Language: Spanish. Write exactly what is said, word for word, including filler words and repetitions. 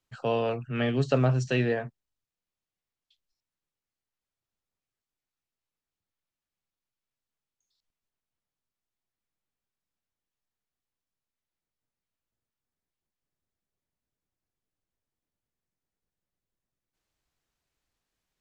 Mejor, me gusta más esta idea.